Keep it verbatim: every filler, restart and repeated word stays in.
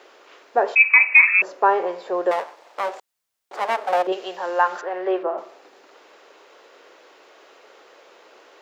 but she had her spine and shoulder and internal bleeding in her lungs and liver.